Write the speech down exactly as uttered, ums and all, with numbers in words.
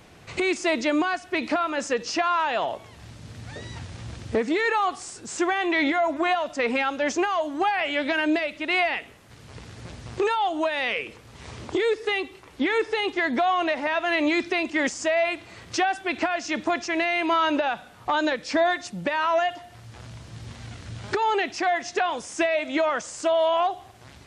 He said, you must become as a child. If you don't surrender your will to Him, there's no way you're going to make it in. No way. You think, you think you're going to heaven and you think you're saved just because you put your name on the, on the church ballot? Going to church don't save your soul.